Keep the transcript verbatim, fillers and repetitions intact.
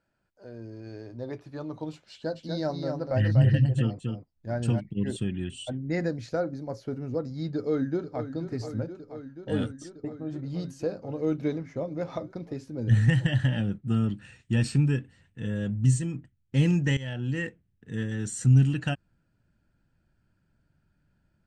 e, negatif yanını konuşmuşken iyi yanlarını da bence söylemek Çok lazım. çok Yani çok doğru çünkü söylüyorsun. hani ne demişler? Bizim atasözümüz var. Yiğidi öldür, hakkını teslim et. Evet. Evet. Teknoloji bir yiğitse onu öldürelim şu an ve hakkını teslim edelim. Evet, doğru. Ya şimdi e, bizim en değerli e, sınırlı